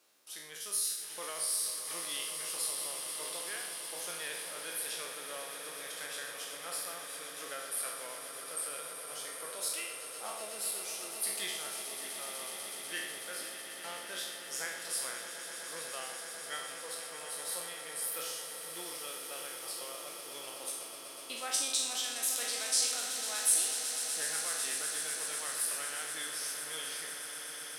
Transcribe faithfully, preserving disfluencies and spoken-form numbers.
Mistrzostw po raz drugi mistrzostwa są w Kortowie. Poprzednie edycje się odbywały w różnych częściach naszego miasta. Druga edycja była w bibliotece naszej kortowskiej, a to jest już cykliczna, cykliczna bieg imprezy, a też zainteresowanie. Runda Grand Prix Polski Północno-Wschodniej, więc też duże wydarzenie na skalę ogólnopolską. I właśnie czy możemy spodziewać się kontynuacji? Jak najbardziej. Będziemy podejmować starania, gdy już mieliśmy